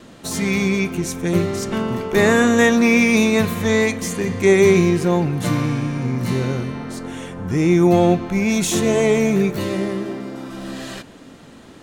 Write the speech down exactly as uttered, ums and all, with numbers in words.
Seek his face, will bend the knee and fix the gaze on Jesus. They won't be shaken.